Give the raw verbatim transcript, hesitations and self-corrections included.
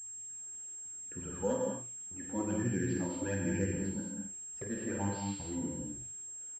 Toutefois, du point de vue de l'essence même du jaïnisme, ces différences sont minimes.